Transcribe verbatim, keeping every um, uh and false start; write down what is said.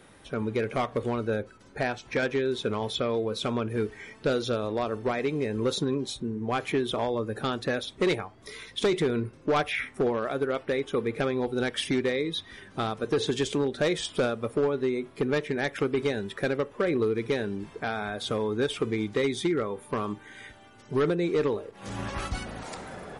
So we get to talk with one of the past judges and also with someone who does a lot of writing and listenings and watches all of the contests. Anyhow, stay tuned. Watch for other updates. Will be coming over the next few days. Uh, but this is just a little taste uh, before the convention actually begins. Kind of a prelude again. Uh, so this will be day zero from Rimini, Italy.